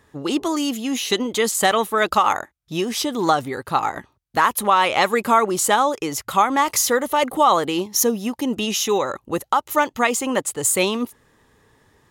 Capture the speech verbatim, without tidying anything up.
We believe you shouldn't just settle for a car. You should love your car. That's why every car we sell is CarMax certified quality, so you can be sure with upfront pricing that's the same